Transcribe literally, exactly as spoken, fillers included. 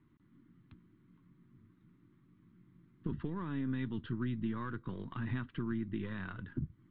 Before I am able to read the article, I have to read the ad.